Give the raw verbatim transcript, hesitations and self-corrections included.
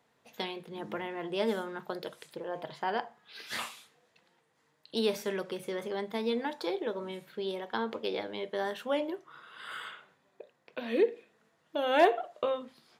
también tenía que ponerme al día, llevaba unos cuantos capítulos atrasada. Y eso es lo que hice básicamente ayer noche. Luego me fui a la cama porque ya me había pegado sueño.